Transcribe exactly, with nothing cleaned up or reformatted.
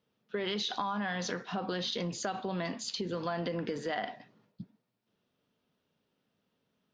British honours are published in supplements to the London Gazette.